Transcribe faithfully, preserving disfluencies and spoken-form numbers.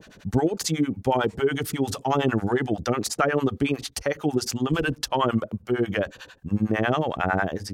Brought to you by Burger Fuel's Iron Rebel. Don't stay on the bench. Tackle this limited time burger now. Uh, as